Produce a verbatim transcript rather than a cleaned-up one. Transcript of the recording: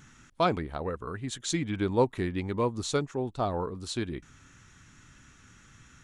Finally, however, he succeeded in locating above the central tower of the city.